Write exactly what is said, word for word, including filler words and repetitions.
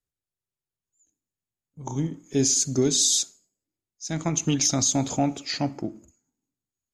Rue Es Gosse, cinquante mille cinq cent trente Champeaux